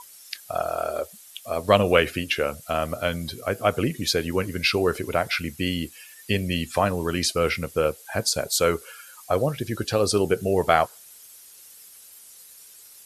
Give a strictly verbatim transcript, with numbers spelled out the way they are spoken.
uh, a runaway feature. Um, and I, I believe you said you weren't even sure if it would actually be in the final release version of the headset. So I wondered if you could tell us a little bit more about